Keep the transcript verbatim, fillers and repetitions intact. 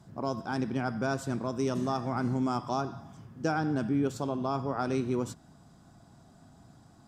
عن ابن عباس رضي الله عنهما قال: دعا النبي صلى الله عليه وسلم